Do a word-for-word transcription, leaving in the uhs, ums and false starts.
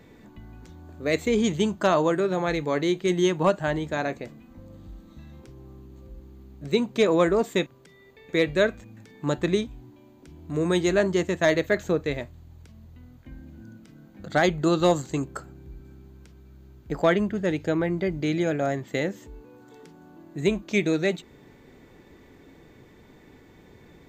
वैसे ही जिंक का ओवरडोज हमारी बॉडी के लिए बहुत हानिकारक है। जिंक के ओवरडोज से पेट दर्द, मतली, मुंह में जलन जैसे साइड इफेक्ट्स होते हैं। Right dose of zinc. According to the recommended daily allowances, zinc की डोजेज